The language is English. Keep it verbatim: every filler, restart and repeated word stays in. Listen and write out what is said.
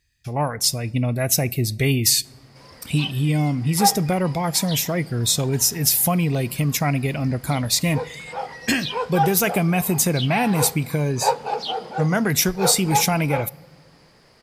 arts. Like, you know, that's like his base. He he um he's just a better boxer and striker. So it's it's funny like him trying to get under Conor's skin. But there's like a method to the madness, because remember Triple C was trying to get a